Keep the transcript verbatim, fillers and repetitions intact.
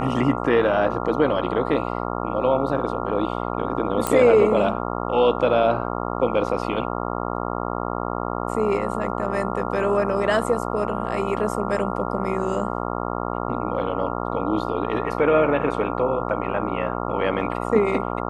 Literal. Pues bueno, Ari, creo que no lo vamos a resolver hoy. Creo que tendremos que dejarlo Sí, para otra conversación. sí, exactamente. Pero bueno, gracias por ahí resolver un poco mi duda. Bueno, no, con gusto. E- Espero haberla resuelto también la mía, obviamente. Sí.